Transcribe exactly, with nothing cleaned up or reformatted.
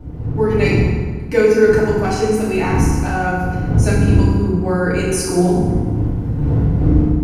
We're going to go through a couple questions that we asked of some people who were in school